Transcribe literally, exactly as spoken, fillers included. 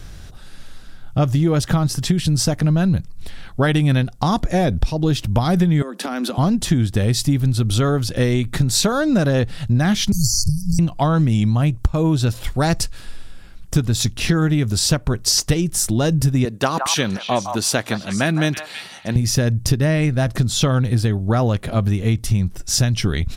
of the U S Constitution's Second Amendment. Writing in an op-ed published by the New York Times on Tuesday, Stevens observes a concern that a national army might pose a threat to the security of the separate states led to the adoption of the Second Amendment. And he said, today, that concern is a relic of the eighteenth century.